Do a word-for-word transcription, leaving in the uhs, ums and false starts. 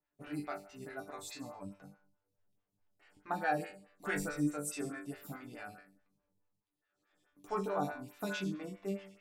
ripartire la prossima volta. Magari questa sensazione ti è familiare. Puoi trovarmi facilmente